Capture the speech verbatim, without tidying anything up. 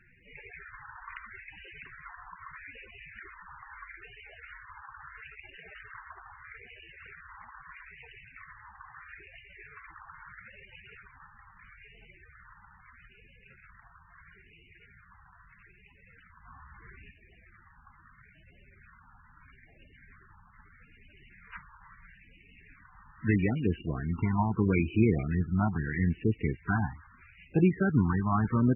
The youngest one came all the way here on his mother and sister's back, but he suddenly lies on the